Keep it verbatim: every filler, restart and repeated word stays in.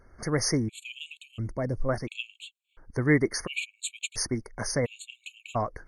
to receive by the poetic, the rude expressions which speak a sailor's art.